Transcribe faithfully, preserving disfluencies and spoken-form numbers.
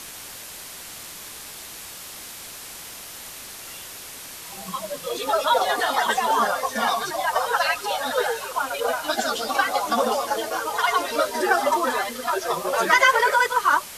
大家把这个座位坐好。